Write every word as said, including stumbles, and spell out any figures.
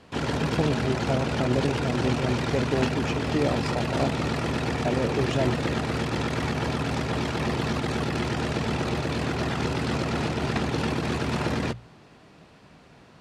Tabii bu karakterlerin kendi özellikleri de olduğu şekli yansıtma. Hani özellikle.